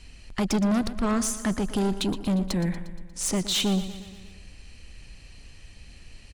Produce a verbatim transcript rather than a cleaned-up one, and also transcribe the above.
"I did not pause at the gate you enter," said she.